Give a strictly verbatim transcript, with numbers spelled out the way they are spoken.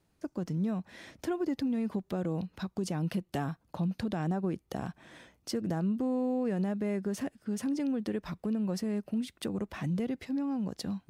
했었거든요. 트럼프 대통령이 곧바로 바꾸지 않겠다. 검토도 안 하고 있다. 즉 남부 연합의 그, 사, 그 상징물들을 바꾸는 것에 공식적으로 반대를 표명한 거죠.